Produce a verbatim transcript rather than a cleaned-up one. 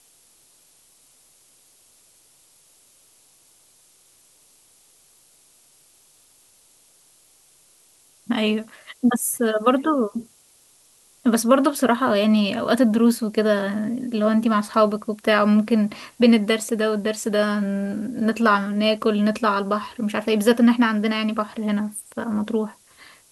ايوه. بس برضو بس برضو بصراحة يعني اوقات الدروس وكده، اللي هو انتي مع اصحابك وبتاع، ممكن بين الدرس ده والدرس ده ن- نطلع ناكل، نطلع على البحر، مش عارفة ايه، بالذات ان احنا عندنا يعني بحر هنا في مطروح.